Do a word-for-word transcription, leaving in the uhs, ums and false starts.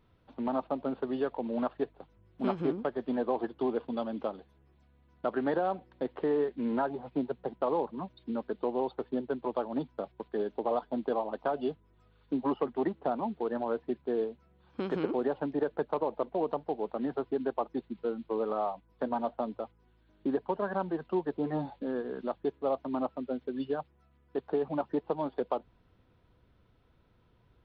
Semana Santa en Sevilla como una fiesta, una uh-huh. fiesta que tiene dos virtudes fundamentales. La primera es que nadie se siente espectador, ¿no? Sino que todos se sienten protagonistas, porque toda la gente va a la calle, incluso el turista, ¿no? Podríamos decir que, uh-huh. que se podría sentir espectador, tampoco, tampoco, también se siente partícipe dentro de la Semana Santa. Y después otra gran virtud que tiene eh, la fiesta de la Semana Santa en Sevilla es que es una fiesta donde se participa